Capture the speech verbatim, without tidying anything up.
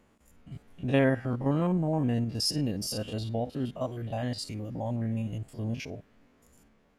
There were no Norman descendants such as Walter's Butler dynasty would long remain influential.